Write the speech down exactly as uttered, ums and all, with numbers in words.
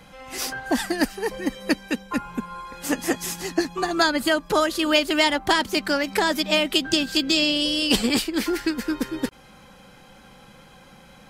My mom is so poor she waves around a popsicle and calls it air conditioning.